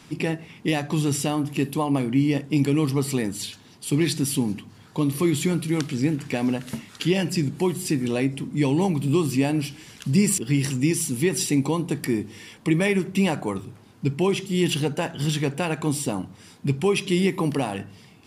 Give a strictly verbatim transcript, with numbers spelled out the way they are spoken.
É a acusação de que a atual maioria enganou os barcelenses sobre este assunto, quando foi o senhor anterior Presidente de Câmara que, antes e depois de ser eleito e ao longo de doze anos, disse e redisse vezes sem conta que, primeiro, tinha acordo, depois que ia resgatar a concessão, depois que a ia comprar